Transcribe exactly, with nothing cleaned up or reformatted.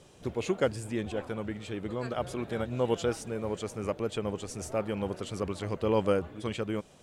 Tu poszukać zdjęć, jak ten obiekt dzisiaj wygląda. Absolutnie nowoczesny, nowoczesne zaplecze, nowoczesny stadion, nowoczesne zaplecze hotelowe sąsiadują.